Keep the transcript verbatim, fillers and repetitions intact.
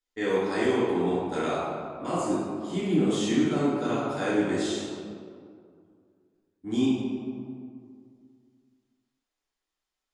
を変えようと思ったら、まず日々の習慣から変えるべし。に